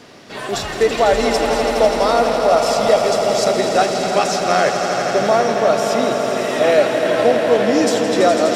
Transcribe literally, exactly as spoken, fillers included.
Os pecuaristas tomaram para si a responsabilidade de vacinar, tomaram para si é, o compromisso de